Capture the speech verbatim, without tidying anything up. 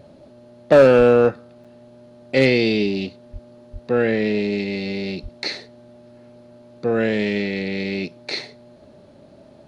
er, a, break, break.